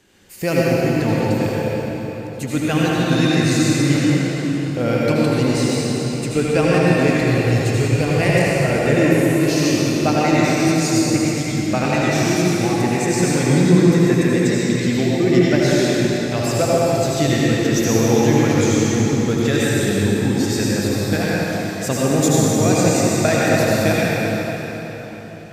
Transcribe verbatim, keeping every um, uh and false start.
Faire le contenu que tu as envie de faire. Tu peux te permettre de donner des opinions euh, dans ton émission. Tu peux te permettre de donner ton avis. Tu peux te permettre euh, d'aller au fond des choses, de parler des choses qui sont techniques, de parler des choses qui vont intéresser seulement une minorité de la thématique et qui vont eux les passionner. Alors c'est pas pour critiquer les podcasteurs aujourd'hui, moi je suis beaucoup de podcasts et j'aime beaucoup aussi cette façon de faire. Simplement ce qu'on voit, c'est que c'est pas une façon de faire